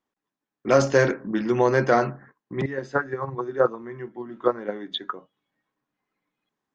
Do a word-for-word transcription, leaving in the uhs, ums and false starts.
Laster, bilduma honetan, mila esaldi egongo dira domeinu publikoan erabiltzeko.